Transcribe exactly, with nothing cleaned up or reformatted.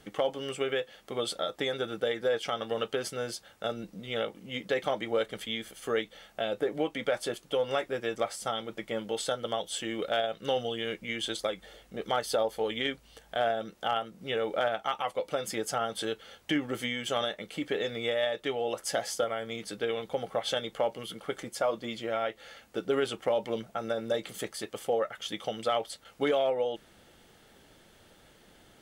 problems with it, because at the end of the day they're trying to run a business, and you know you, they can't be working for you for free. Uh, it would be better if done like they did last time with the gimbal, send them out to uh, normal users like myself or you, um, and you know uh, I've got plenty of time to do reviews on it and keep it in the air, do all the tests that I need to do, and come across any problems and quickly tell D J I that there is a problem, and then they can fix it before it actually comes out. We are all